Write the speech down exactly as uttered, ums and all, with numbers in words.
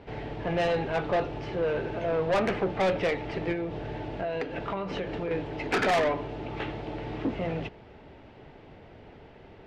And then I've got uh, a wonderful project to do uh, a concert with Taro in